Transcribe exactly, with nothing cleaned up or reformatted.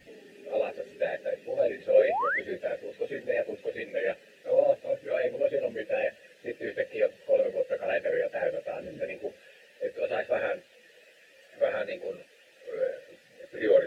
alansa sitä, että puhelin soi ja kysytään, tuutko sinne ja tuutko sinne ja joo, no, joo, ei mulla siinä ole mitään ja sitten yhtäkkiä on kolme vuotta kalenteria täytetään, että, niin kuin, että osaisi vähän, vähän niin kuin priorisoida.